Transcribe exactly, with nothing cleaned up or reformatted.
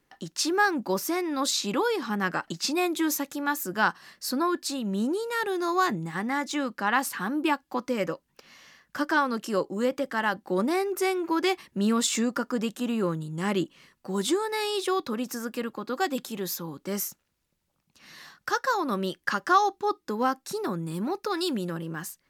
いちまんごせんの白い花が一年中咲きますが、そのうち実になるのはななじゅうからさんびゃっこ程度。カカオの木を植えてからごねんぜん後で実を収穫できるようになり、ごじゅうねん以上取り続けることができるそうです。カカオの実、カカオポッドは木の根元に実ります。